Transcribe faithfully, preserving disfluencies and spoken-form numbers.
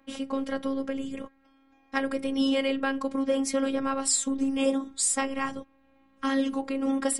contra todo peligro. A lo que tenía en el banco Prudencio lo llamaba su dinero sagrado, algo que nunca se